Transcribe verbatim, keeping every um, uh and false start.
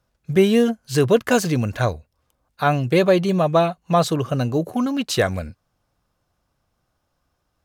बेयो जोबोद गाज्रि मोनथाव! आं बेबायदि माबा मासुल होनांगौखौनो मिथियामोन!